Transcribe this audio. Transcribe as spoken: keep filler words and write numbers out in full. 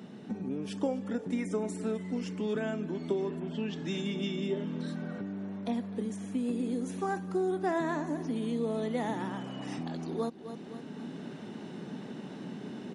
Uns concretizam-se costurando todos os dias. É preciso acordar e olhar a tua...